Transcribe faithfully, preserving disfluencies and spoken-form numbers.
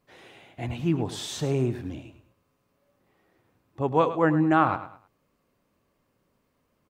and he will save me. But what we're not